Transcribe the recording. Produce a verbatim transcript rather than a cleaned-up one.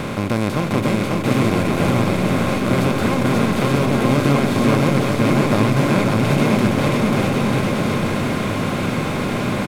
당당해서 당당해서 당당해서 그래서 트럼프를 지지하고 공화당을 지지하고 나오는 게